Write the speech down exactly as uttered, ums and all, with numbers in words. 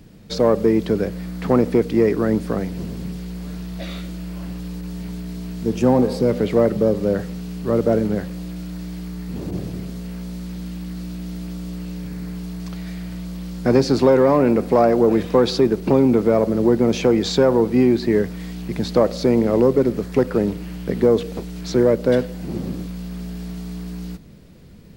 S R B to the twenty fifty-eight ring frame. The joint itself is right above there, right about in there. Now this is later on in the flight where we first see the plume development, and we're going to show you several views here. You can start seeing a little bit of the flickering that goes, see right there?